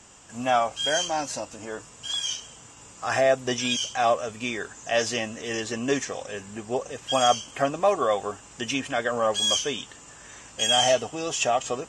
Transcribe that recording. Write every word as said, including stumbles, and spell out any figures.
Now, bear in mind something here. I have the Jeep out of gear, as in it is in neutral. It, if when I turn the motor over, the Jeep's not going to run over my feet. And I have the wheels chocked so that